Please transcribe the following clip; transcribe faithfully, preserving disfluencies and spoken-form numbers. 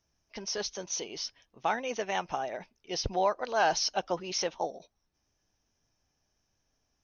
consistencies, Varney the Vampire is more or less a cohesive whole.